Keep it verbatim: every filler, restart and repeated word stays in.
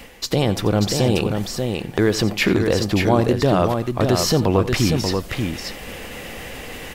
stands what I'm saying. What I'm saying. There is some truth as to why the dove are the symbol of peace.